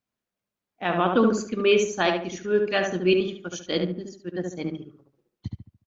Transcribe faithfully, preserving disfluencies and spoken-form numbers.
Erwartungsgemäß zeigt die Schulklasse wenig Verständnis für das Handyverbot.